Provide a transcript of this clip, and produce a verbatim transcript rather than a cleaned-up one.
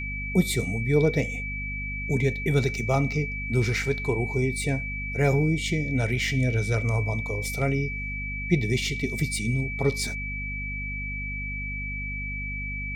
У цьому бюлетені уряд і великі банки дуже швидко рухаються, реагуючи на рішення Резервного банку Австралії підвищити офіційну процентну